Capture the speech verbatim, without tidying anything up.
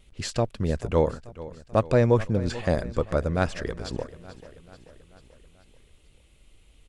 He stopped me at the door, not by a motion of his hand, but by the mastery of his look.